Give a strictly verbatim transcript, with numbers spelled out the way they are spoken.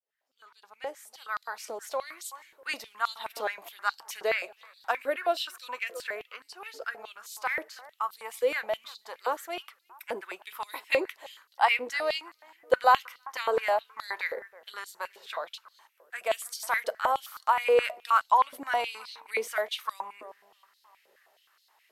A little bit of a miss, tell our personal stories. We do not have time for that today. I'm pretty much just going to get straight into it. I'm going to start, obviously, I mentioned it last week, and the week before, I think. I am doing the Black Dahlia murder, Elizabeth Short. I guess to start off, I got all of my research from